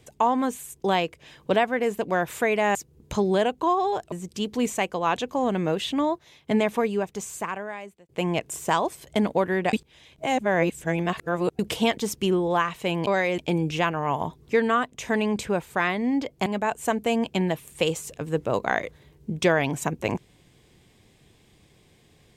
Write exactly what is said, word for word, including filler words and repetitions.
It's almost like whatever it is that we're afraid of is political, is deeply psychological and emotional, and therefore you have to satirize the thing itself in order to be very, very macro. You can't just be laughing or in general. You're not turning to a friend and about something in the face of the Bogart during something.